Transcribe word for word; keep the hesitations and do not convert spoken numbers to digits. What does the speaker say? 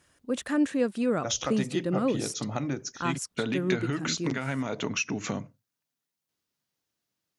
Which country of Europe Das Strategiepapier zum Handelskrieg unterliegt der höchsten Geheimhaltungsstufe.